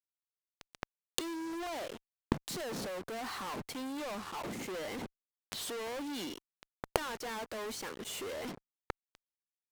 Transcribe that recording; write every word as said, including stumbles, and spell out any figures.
因为这首歌好听又好学，所以大家都想学。